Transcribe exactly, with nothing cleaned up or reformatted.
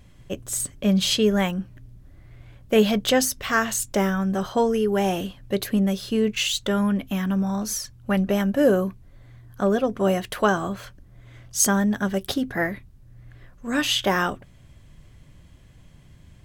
It's in Xiling. They had just passed down the holy way between the huge stone animals when Bamboo, a little boy of twelve, son of a keeper, rushed out.